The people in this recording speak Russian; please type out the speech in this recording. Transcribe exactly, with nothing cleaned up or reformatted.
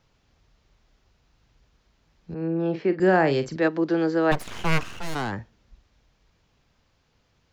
Нифига, я тебя буду называть Саша.